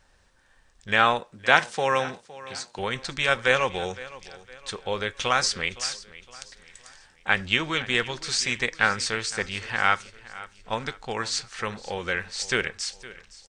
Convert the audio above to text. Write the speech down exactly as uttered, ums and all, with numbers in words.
Now, that forum is going to be available to other classmates, and you will be able to see the answers that you have on the course from other students.